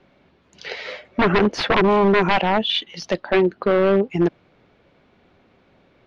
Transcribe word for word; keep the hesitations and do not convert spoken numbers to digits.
Mahant Swami Maharaj is the current Guru in the